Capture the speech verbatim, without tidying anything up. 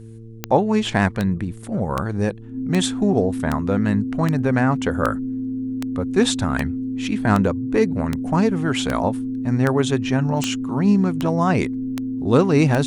Always happened before that Miss Hoole found them and pointed them out to her. But this time she found a big one quite of herself, and there was a general scream of delight. "Lily has